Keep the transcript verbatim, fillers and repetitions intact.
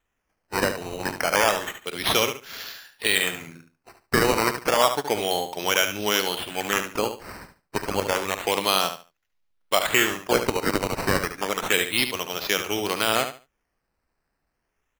era como un encargado, un supervisor, eh, pero bueno, en este trabajo, como, como era nuevo en su momento, pues como de alguna forma bajé un puesto porque no conocía, no conocía el equipo, no conocía el rubro, nada,